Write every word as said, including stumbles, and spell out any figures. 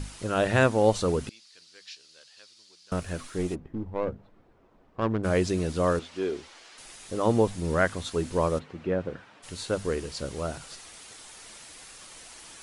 And I have also a deep conviction that heaven would not have created two hearts, harmonizing as ours do, and almost miraculously brought us together to separate us at last.